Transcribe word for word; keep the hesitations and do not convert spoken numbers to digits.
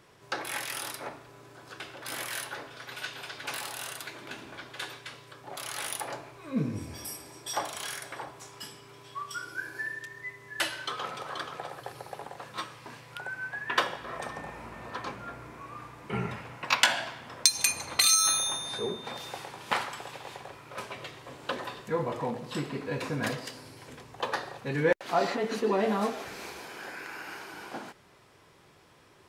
Mm. Så. Jobbarkompis fick ett sms. Är du I take it away now.